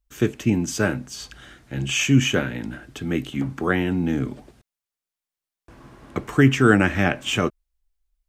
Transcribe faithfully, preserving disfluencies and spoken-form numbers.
fifteen cents, and shoe shine to make you brand new. A preacher in a hat shouts